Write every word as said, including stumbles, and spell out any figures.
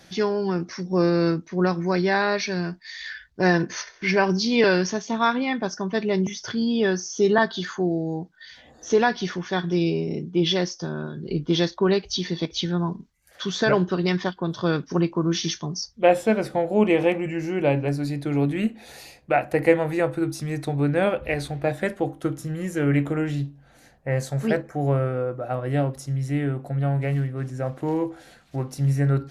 avion pour euh, pour leur voyage. euh, ben, pff, je leur dis euh, ça sert à rien parce qu'en fait l'industrie euh, c'est là qu'il faut c'est là qu'il faut faire des des gestes euh, et des gestes collectifs effectivement. Tout seul, on peut rien faire contre pour l'écologie, je pense. Bah ça, parce qu'en gros, les règles du jeu là, de la société aujourd'hui, bah t'as quand même envie un peu d'optimiser ton bonheur, et elles sont pas faites pour que tu optimises l'écologie. Elles sont faites Oui, pour, euh, bah, on va dire, optimiser euh, combien on gagne au niveau des impôts, ou optimiser notre